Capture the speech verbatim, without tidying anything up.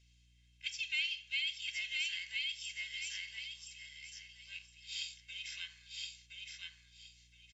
Actually very very hilarious I like hilarious I like hilarious I like very fun very fun very